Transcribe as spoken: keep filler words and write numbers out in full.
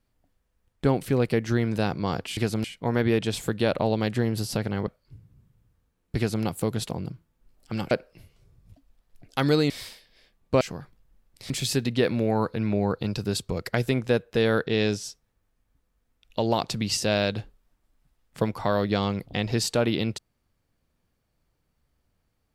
don't feel like I dream that much because I'm, or maybe I just forget all of my dreams the second I, because I'm not focused on them. I'm not, but I'm really, but sure, interested to get more and more into this book. I think that there is a lot to be said from Carl Jung and his study into